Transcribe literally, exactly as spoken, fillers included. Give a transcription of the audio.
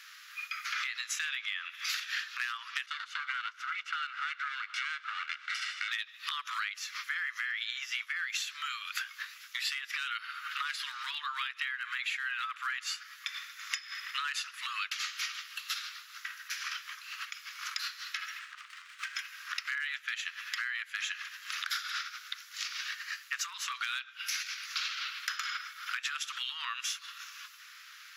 And it said again. Now, it's also got a three-ton hydraulic jack on it, and it operates very, very easy, very smooth. You see it's got a nice little roller right there to make sure it operates nice and fluid. Very efficient, very efficient. It's also got adjustable arms